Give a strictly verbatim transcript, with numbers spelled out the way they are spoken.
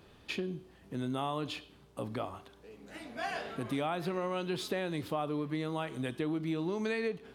in the knowledge of God. Amen. That the eyes of our understanding, Father, would be enlightened, that there would be illuminated